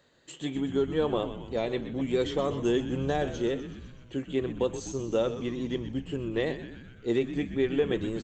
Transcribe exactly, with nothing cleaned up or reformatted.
üstü gibi görünüyor ama yani bu yaşandığı günlerce Türkiye'nin batısında bir ilin bütününe elektrik verilemedi.